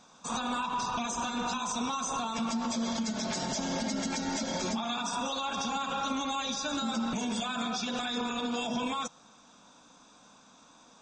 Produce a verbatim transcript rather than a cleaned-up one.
Qanatbastan tasımastan arası olar cırattı mınaysını munzarın çetayırın okumaz